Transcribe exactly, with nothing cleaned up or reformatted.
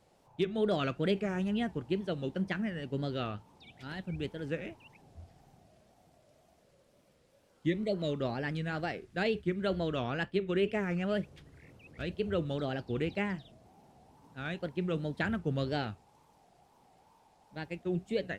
Kiếm màu đỏ là của đê ca anh em nhé, còn kiếm dòng màu trắng trắng này là của em giê. Đấy, phân biệt rất là dễ. Kiếm rồng màu đỏ là như nào vậy? Đây, kiếm rồng màu đỏ là kiếm của đê ca anh em ơi. Đấy, kiếm rồng màu đỏ là của đê ca. Đấy, còn kiếm rồng màu trắng là của em giê. Và cái câu chuyện tại